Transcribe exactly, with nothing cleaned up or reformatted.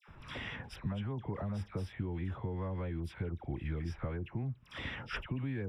S manželkou Anastásiou vychovávajú dcerku Jelisavetu, študuje